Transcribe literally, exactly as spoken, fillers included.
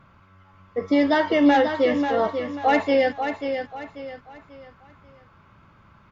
The two locomotives were originally